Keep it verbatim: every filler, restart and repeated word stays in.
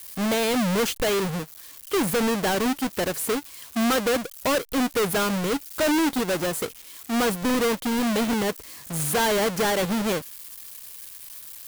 میں مشتعل ہوں کہ زمینداروں کی طرف سے مدد اور انتظام میں کمی کی وجہ سے مزدوروں کی محنت ضائع جا رہی ہے۔